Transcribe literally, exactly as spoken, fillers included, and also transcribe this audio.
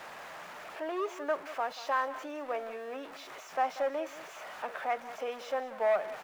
Please look for Shanti when you reach Specialists Accreditation Board.